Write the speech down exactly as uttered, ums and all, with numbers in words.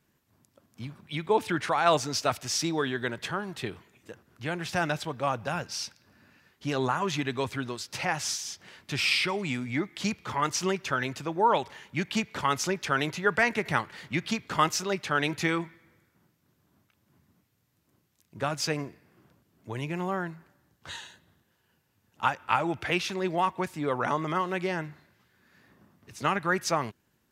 You, you go through trials and stuff to see where you're going to turn to. You understand that's what God does. He allows you to go through those tests to show you you keep constantly turning to the world. You keep constantly turning to your bank account. You keep constantly turning to... God's saying, when are you going to learn? I, I will patiently walk with you around the mountain again. It's not a great song.